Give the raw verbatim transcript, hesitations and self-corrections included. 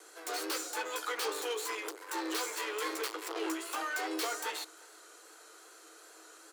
Been looking for saucy, young G lived at the forties. Bad bitch.